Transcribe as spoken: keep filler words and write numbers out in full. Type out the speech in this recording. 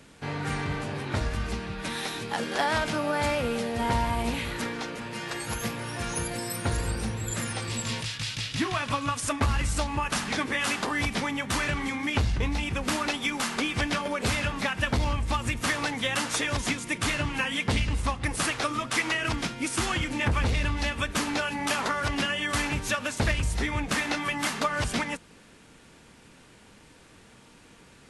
I love the way you lie. You ever love somebody so much you can barely breathe when you're with them? You meet and neither one of you even know it hit them. Got that warm fuzzy feeling, yeah, them chills used to get them. Now you're getting fucking sick of looking at them. You swore you'd never hit them, never do nothing to hurt them. Now you're in each other's face, spewing venom in your words when you